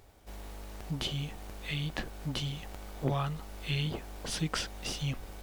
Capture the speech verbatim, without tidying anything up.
D eight D one A six C.